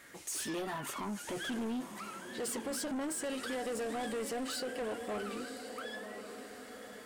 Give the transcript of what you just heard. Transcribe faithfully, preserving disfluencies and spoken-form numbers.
Tu l'es dans le front. T'as qui, lui? Je sais pas, sûrement celle qui a réservé un deuxième. Je suis sûre qu'elle va prendre lui.